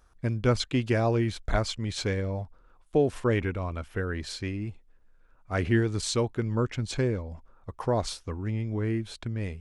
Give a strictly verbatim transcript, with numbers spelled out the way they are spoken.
And dusky galleys past me sail, full freighted on a fairy sea. I hear the silken merchants hail across the ringing waves to me.